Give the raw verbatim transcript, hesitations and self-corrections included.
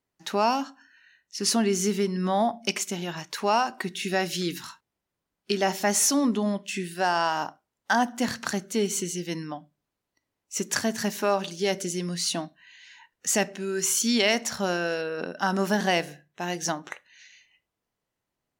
Ce sont les événements extérieurs à toi que tu vas vivre et la façon dont tu vas interpréter ces événements. C'est très très fort lié à tes émotions. Ça peut aussi être euh, un mauvais rêve, par exemple.